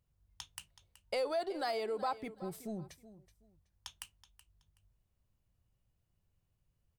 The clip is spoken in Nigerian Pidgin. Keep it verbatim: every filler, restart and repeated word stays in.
Ewedu na Yoruba people food.